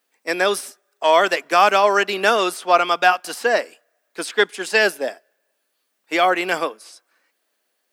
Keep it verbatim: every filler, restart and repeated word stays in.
And those are that God already knows what I'm about to say, because Scripture says that. He already knows.